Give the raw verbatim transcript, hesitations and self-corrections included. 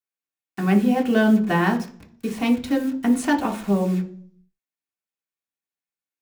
And when he had learned that, he thanked him and set off home.